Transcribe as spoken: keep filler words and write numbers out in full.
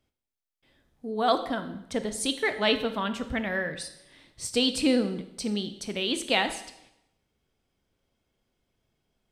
Welcome to The Secret Life of Entrepreneurs. Stay tuned to meet today's guest